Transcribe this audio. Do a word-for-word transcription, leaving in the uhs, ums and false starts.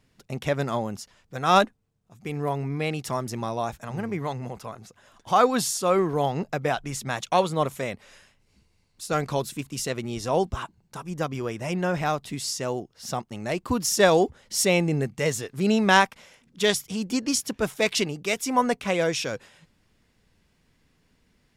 and Kevin Owens. Bernard, I've been wrong many times in my life, and I'm going to be wrong more times. I was so wrong about this match. I was not a fan. Stone Cold's fifty-seven years old, but W W E, they know how to sell something. They could sell sand in the desert. Vinnie Mac, just, he did this to perfection. He gets him on the K O show.